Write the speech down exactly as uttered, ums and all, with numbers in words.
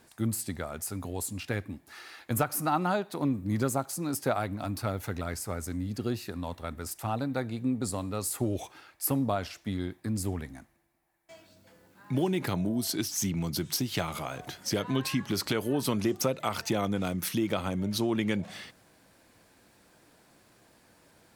günstiger als in großen Städten. In Sachsen-Anhalt und Niedersachsen ist der Eigenanteil vergleichsweise niedrig, in Nordrhein-Westfalen dagegen besonders hoch, zum Beispiel in Solingen. Monika Mus ist siebenundsiebzig Jahre alt. Sie hat Multiple Sklerose und lebt seit acht Jahren in einem Pflegeheim in Solingen.